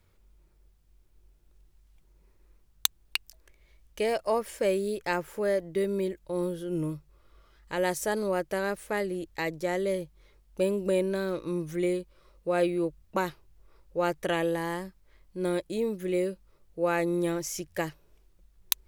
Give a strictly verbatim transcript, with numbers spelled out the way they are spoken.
Ke ofei afue deux mille onze nou, Alassane Ouattara fali ajale kpengbena mvle wa yokpa wa trala na imvle wa nya sika.